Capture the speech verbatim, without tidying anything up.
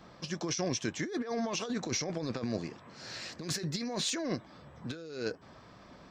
du cochon ou je te tue, eh bien on mangera du cochon pour ne pas mourir. Donc cette dimension de